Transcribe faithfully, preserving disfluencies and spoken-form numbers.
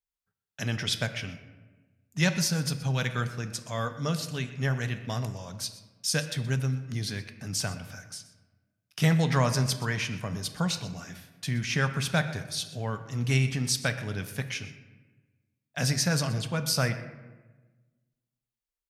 An introspection. The episodes of Poetic Earthlings are mostly narrated monologues set to rhythm, music, and sound effects. Campbell draws inspiration from his personal life to share perspectives or engage in speculative fiction. As he says on his website,